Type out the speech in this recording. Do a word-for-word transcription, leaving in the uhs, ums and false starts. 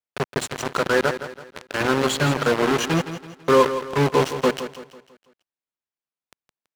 empezó su carrera estrenándose en Revolution Pro Rudos ocho.